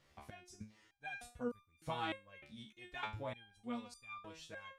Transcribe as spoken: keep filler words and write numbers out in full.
offense, and that's perfectly fine. Like, he, at that point, it was well established that